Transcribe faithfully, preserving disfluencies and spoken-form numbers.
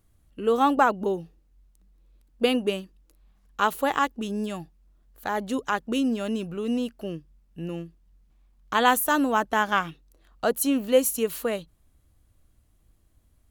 Lorong gbagbo gbengben afue akpi nyon faju akpi nyon ni blu ni kun nu. Alassane Ouattara oti vle sie fue